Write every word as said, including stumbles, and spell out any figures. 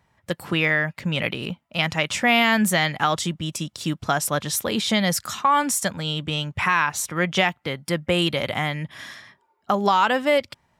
the queer community. Anti-trans and L G B T Q plus legislation is constantly being passed, rejected, debated, and a lot of it